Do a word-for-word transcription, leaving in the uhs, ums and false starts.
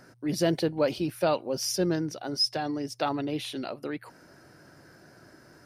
resented what he felt was Simmons and Stanley's domination of the recording.